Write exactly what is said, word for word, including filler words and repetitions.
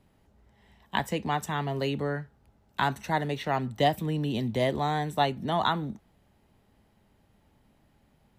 I take my time in labor. I'm trying to make sure I'm definitely meeting deadlines. Like, no, I'm...